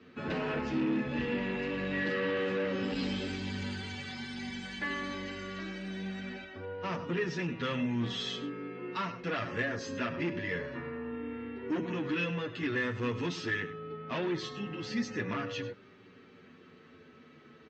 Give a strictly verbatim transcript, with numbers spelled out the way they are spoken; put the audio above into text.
Apresentamos Através da Bíblia, o programa que leva você ao estudo sistemático